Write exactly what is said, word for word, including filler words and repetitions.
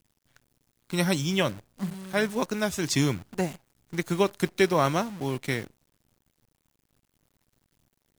그냥 한 이 년 음. 할부가 끝났을 즈음. 네. 근데 그것 그때도 아마 뭐 이렇게